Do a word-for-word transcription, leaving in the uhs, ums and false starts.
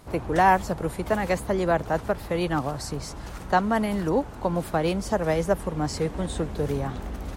particulars aprofiten aquesta llibertat per fer-hi negocis, tant venent-lo com oferint serveis de formació i consultoria.